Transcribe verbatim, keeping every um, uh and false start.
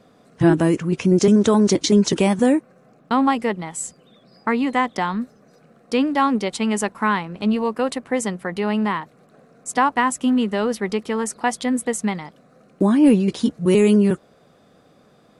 How about we can ding-dong ditching together? Oh my goodness. Are you that dumb? Ding-dong ditching is a crime and you will go to prison for doing that. Stop asking me those ridiculous questions this minute. Why are you keep wearing your